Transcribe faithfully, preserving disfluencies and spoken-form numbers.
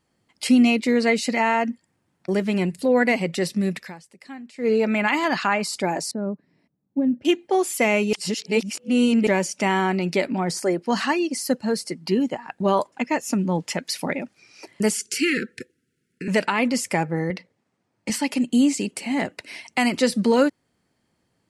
teenagers, I should add, living in Florida, had just moved across the country. I mean, I had high stress. So when people say you need to dress down and get more sleep, well, how are you supposed to do that? Well, I got some little tips for you. This tip that I discovered is like an easy tip, and it just blows